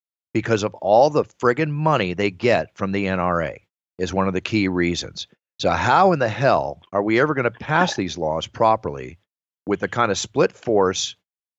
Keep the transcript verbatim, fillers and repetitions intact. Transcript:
because of all the friggin' money they get from the N R A is one of the key reasons. So how in the hell are we ever going to pass these laws properly with the kind of split force